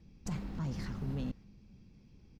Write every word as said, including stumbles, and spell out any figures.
จัดไปค่ะคุณเมย์